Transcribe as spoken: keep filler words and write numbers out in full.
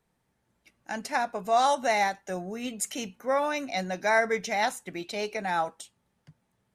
On top of all that, the weeds keep growing and the garbage has to be taken out.